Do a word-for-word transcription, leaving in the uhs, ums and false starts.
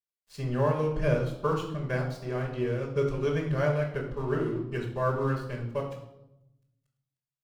Senor Lopez first combats the idea that the living dialect of Peru is barbarous and fluctuating.